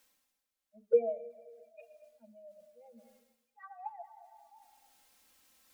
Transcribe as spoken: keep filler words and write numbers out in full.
And then